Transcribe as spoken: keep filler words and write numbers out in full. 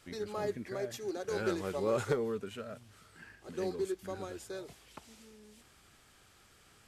build my, my tune. I don't yeah, build it for well, myself. Worth a shot. I don't build it for myself.